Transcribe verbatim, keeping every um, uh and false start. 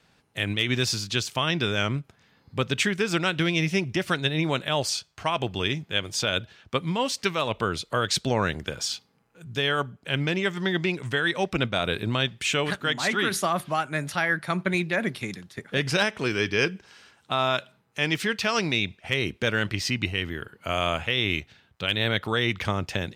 and maybe this is just fine to them. But the truth is they're not doing anything different than anyone else, probably. They haven't said. But most developers are exploring this. They're and many of them are being very open about it. In my show with Greg Street, Microsoft bought an entire company dedicated to it. Exactly, they did. Uh, and if you're telling me, hey, better N P C behavior, uh, hey, dynamic raid content,